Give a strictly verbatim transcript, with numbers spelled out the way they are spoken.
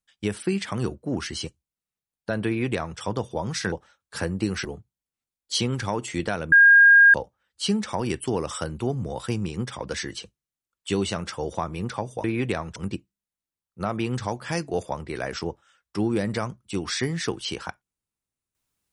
也非常有故事性，但对于两朝的皇室肯定是龙。清朝取代了明后，清朝也做了很多抹黑明朝的事情，就像丑化明朝皇帝。对于两皇帝，拿明朝开国皇帝来说，朱元璋就深受其害。